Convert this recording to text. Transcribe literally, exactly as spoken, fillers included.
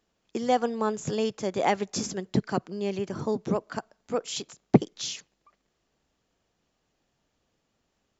Eleven months later, the advertisement took up nearly the whole broadsheet page.